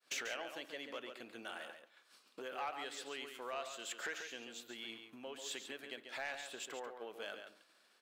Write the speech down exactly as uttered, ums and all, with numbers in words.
I don't think anybody can deny it. That obviously for us as Christians, the most significant past historical event